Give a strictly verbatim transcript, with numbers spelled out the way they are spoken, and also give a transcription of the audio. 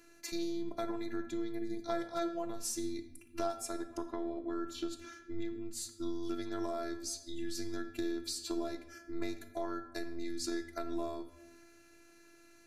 team. I don't need her doing anything. I, I want to see that side of Krakoa where it's just mutants living their lives, using their gifts to like make art and music and love.